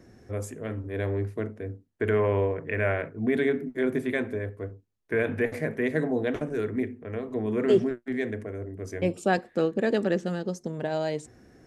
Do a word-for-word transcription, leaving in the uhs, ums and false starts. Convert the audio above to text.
Así, bueno, era muy fuerte, pero era muy gr- gratificante después. Te, da- te deja, te deja como ganas de dormir, ¿o no? Como duermes Sí, muy, muy bien después de la natación. exacto. Creo que por eso me he acostumbrado a eso.